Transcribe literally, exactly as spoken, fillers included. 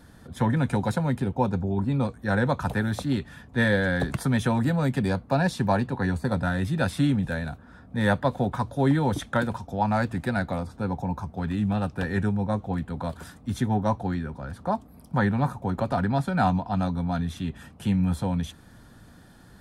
将棋の教科書もいいけど、こうやって棒銀のやれば勝てるし、で、詰将棋もいいけど、やっぱね、縛りとか寄せが大事だし、みたいな。で、やっぱこう、囲いをしっかりと囲わないといけないから、例えばこの囲いで、今だったらエルモ囲いとか、イチゴ囲いとかですか？まあ、いろんな囲い方ありますよね。穴熊にし、金無双にし。